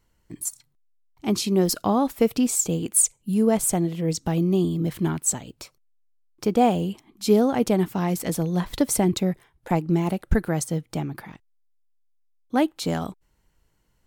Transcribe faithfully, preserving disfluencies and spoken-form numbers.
and she knows all fifty states' U S senators by name, if not sight. Today, Jill identifies as a left-of-center, pragmatic, progressive Democrat. Like Jill,